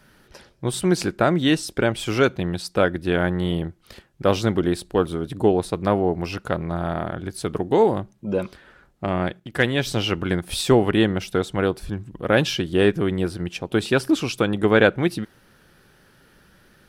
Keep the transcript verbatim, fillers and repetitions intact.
Ну, в смысле, там есть прям сюжетные места, где они должны были использовать голос одного мужика на лице другого. Да. И, конечно же, блин, все время, что я смотрел этот фильм раньше, я этого не замечал. То есть я слышал, что они говорят, мы тебе